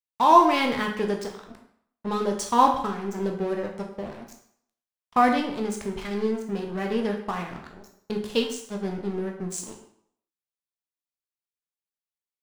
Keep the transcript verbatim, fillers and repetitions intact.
All ran after the dog, among the tall pines on the border of the forest. Harding and his companions made ready their firearms in case of an emergency.